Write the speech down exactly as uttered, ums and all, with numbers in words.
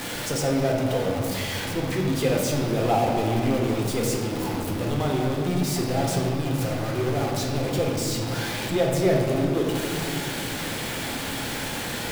Senza salire di tono, non più dichiarazioni d'allarme, riunioni e richieste di modifica. Domani non disse da Asolo Infra, non arriverà un segnale chiarissimo. Le aziende dell'indotto